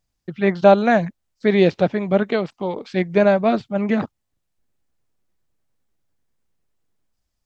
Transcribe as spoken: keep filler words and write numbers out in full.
Flex डालना है, फिर ये स्टफिंग भर के उसको सेक देना है, बस बन गया।